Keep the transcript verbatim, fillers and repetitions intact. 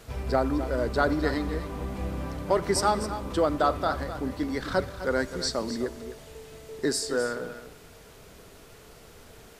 जारी रहेंगे और किसान जो अन्नदाता है उनके लिए हर तरह की सहूलियत इस